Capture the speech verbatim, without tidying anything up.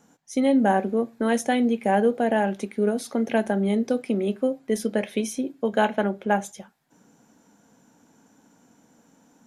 Sin embargo, no está indicado para artículos con tratamiento químico de superficie o galvanoplastia.